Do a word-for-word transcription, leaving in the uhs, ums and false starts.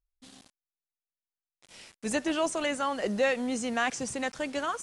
Vous êtes toujours sur les ondes de Musimax. C'est notre grand